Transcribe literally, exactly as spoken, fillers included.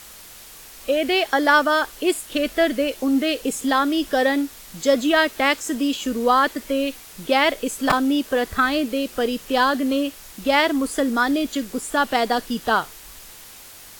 एह्दे अलावा इस खेतर दे उं'दे इस्लामीकरण, जजिया टैक्स दी शुरुआत ते गैर इस्लामी प्रथाएं दे परित्याग ने गैर मुसलमानें च गुस्सा पैदा कीता।